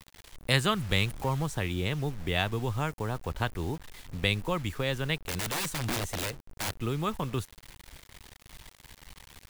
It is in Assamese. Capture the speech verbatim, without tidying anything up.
এজন বেংক কৰ্মচাৰীয়ে মোক বেয়া ব্যৱহাৰ কৰা কথাটো বেংকৰ বিষয়াজনে কেনেদৰে চম্ভালিছিলে তাক লৈ মই সন্তুষ্ট।